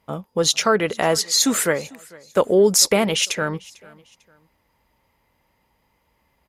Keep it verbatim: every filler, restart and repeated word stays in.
was charted as sufre, the Old Spanish term